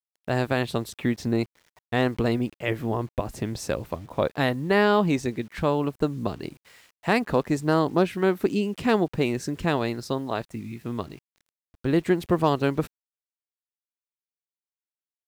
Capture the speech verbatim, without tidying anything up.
They have vanished on scrutiny and blaming everyone but himself, unquote. And now he's in control of the money. Hancock is now most remembered for eating camel penis and cow anus on live T V for money. Belligerence, bravado, and